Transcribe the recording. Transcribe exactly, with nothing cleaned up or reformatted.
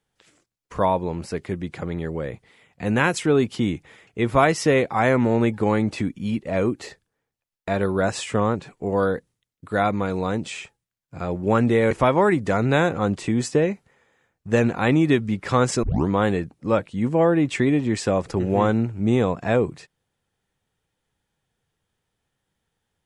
problems that could be coming your way. And that's really key. If I say I am only going to eat out at a restaurant or grab my lunch uh, one day, if I've already done that on Tuesday, then I need to be constantly reminded, look, you've already treated yourself to mm-hmm. one meal out.